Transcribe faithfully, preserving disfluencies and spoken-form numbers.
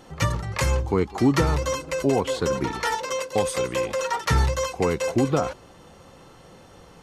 Ko je kuda o Srbiji. O Srbiji. Ko je kuda